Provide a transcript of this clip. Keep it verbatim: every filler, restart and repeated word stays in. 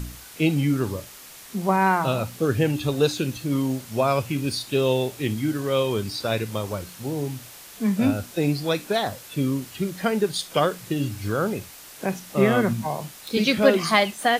in utero. Wow. Uh, for him to listen to while he was still in utero inside of my wife's womb. Mm-hmm. Uh, things like that to to kind of start his journey. That's beautiful. Um, Did you put headsets